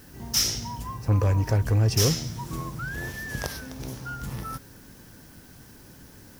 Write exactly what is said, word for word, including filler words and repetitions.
선반이 깔끔하죠.